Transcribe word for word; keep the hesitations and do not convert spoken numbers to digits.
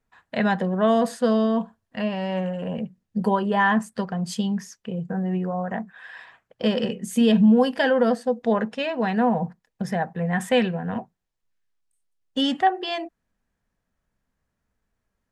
eh, Mato Grosso, eh, Goiás, Tocantins, que es donde vivo ahora. Eh, sí, es muy caluroso porque, bueno, o sea, plena selva, ¿no? Y también,